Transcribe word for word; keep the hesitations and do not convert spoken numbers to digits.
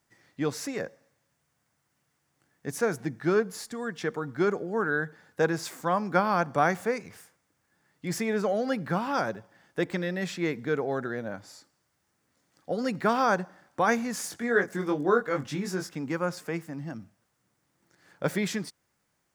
you'll see it. It says the good stewardship or good order that is from God by faith. You see, it is only God that can initiate good order in us. Only God, by His Spirit, through the work of Jesus, can give us faith in Him. Ephesians